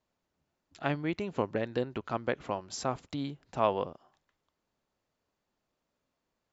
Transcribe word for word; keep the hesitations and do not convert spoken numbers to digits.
I am waiting for Brandon to come back from Safti Tower